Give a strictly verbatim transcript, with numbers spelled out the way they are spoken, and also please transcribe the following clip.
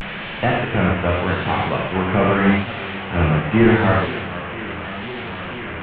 That's the kind of stuff we're going to talk about. We're covering uh, theater harvest.